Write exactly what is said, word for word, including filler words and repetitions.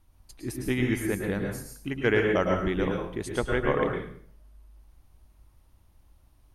Speaking this sentence, click the red button below to stop recording.